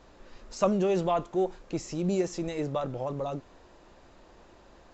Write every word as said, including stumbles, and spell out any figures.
समझो इस बात को कि सीबीएसई ने इस बार बहुत बड़ा